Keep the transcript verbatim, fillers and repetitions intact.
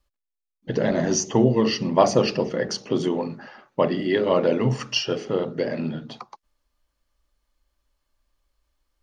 Mit einer historischen Wasserstoffexplosion war die Ära der Luftschiffe beendet.